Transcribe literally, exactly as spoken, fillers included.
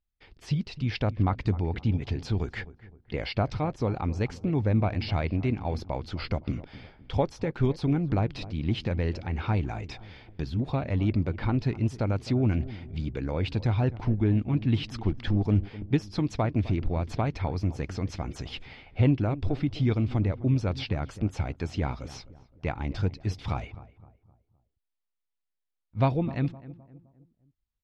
Zieht die Stadt Magdeburg die Mittel zurück. Der Stadtrat soll am sechsten November entscheiden, den Ausbau zu stoppen. Trotz der Kürzungen bleibt die Lichterwelt ein Highlight. Besucher erleben bekannte Installationen wie beleuchtete Halbkugeln und Lichtskulpturen bis zum zweiten Februar zweitausendsechsundzwanzig. Händler profitieren von der umsatzstärksten Zeit des Jahres. Der Eintritt ist frei. Warum empf-